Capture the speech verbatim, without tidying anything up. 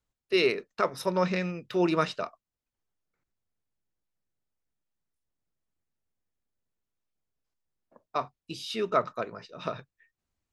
で、多分その辺通りました。あ、いっしゅうかんかかりました。はい。